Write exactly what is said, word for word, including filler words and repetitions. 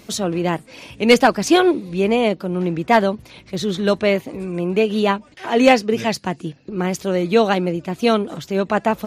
a olvidar. En esta ocasión viene con un invitado, Jesús López Mindeguía, alias Brijas Pati, maestro de yoga y meditación, osteópata,